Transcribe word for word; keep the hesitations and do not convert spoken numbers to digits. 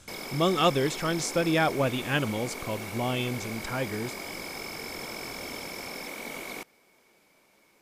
Among others, trying to study out why the animals, called lions and tigers,